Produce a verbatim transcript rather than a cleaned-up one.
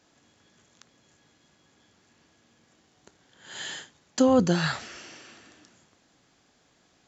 то да